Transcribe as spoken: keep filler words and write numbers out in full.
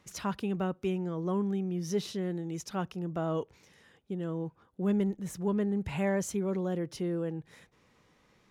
he's talking about being a lonely musician, and he's talking about, you know, women, this woman in Paris he wrote a letter to, and